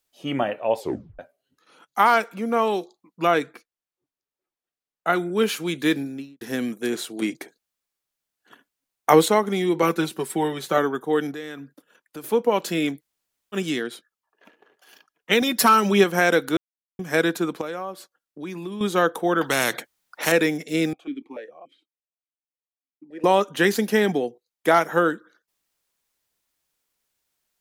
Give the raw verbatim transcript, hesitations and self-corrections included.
he might also. I, you know, like, I wish we didn't need him this week. I was talking to you about this before we started recording, Dan. The football team, twenty years, anytime we have had a good team headed to the playoffs, we lose our quarterback heading into the playoffs. We lost. Jason Campbell got hurt